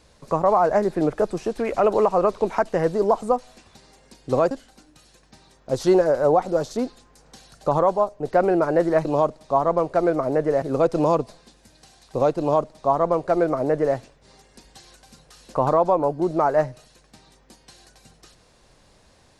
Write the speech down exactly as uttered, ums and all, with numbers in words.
كهرباء على الاهلي في الميركاتو الشتوي. انا بقول لحضراتكم حتى هذه اللحظه لغايه ألفين وواحد وعشرين كهرباء مكمل مع النادي الاهلي النهارده، كهرباء مكمل مع النادي الاهلي لغايه النهارده لغايه النهارده كهرباء مكمل مع النادي الاهلي، كهرباء موجود مع الاهلي.